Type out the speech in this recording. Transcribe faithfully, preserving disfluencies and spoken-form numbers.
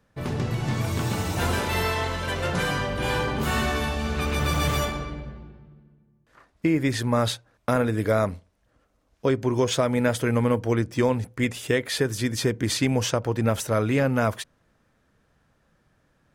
Οι ειδήσεις μας αναλυτικά. Ο Υπουργός Άμυνας των Ηνωμένων Πολιτειών, Πιτ Χέγκσετ, ζήτησε επισήμως από την Αυστραλία να αυξήσει